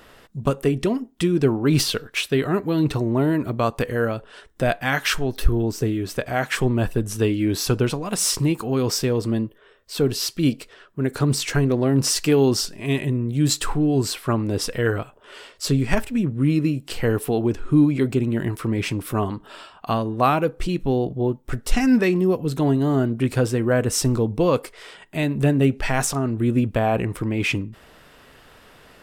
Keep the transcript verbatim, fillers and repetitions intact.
but they don't do the research. They aren't willing to learn about the era, the actual tools they use, the actual methods they use. So there's a lot of snake oil salesmen, so to speak, when it comes to trying to learn skills and, and use tools from this era. So you have to be really careful with who you're getting your information from. A lot of people will pretend they knew what was going on because they read a single book, and then they pass on really bad information.